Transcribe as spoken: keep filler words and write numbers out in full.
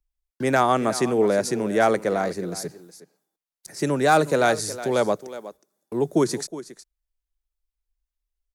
minä annan sinulle ja sinun jälkeläisillesi. Sinun jälkeläisesi tulevat lukuisiksi